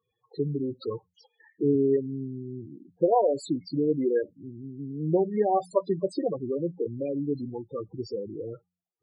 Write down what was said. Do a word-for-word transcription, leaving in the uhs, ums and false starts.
che brutto. E, però sì, ti devo dire, non mi ha fatto impazzire, ma sicuramente è meglio di molte altre serie. Eh.